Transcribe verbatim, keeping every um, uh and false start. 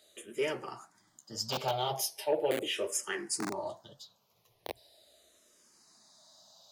Werbach des Dekanats Tauber-Bischofsheim zugeordnet.